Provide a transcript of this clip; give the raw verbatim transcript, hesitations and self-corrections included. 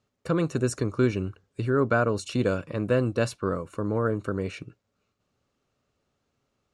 Coming to this conclusion, the hero battles Cheetah and then Despero for more information.